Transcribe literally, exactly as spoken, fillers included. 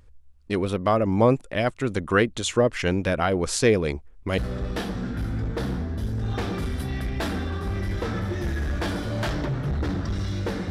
It was about a month after the Great Disruption that I was sailing. My